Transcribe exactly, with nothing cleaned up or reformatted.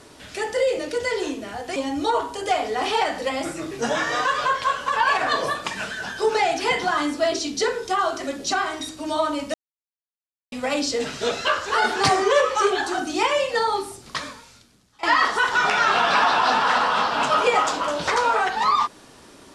Katarina, Katarina, det är en mortadella headdress. Who made headlines when she jumped out of a giant spumoni duration and now looked into the annals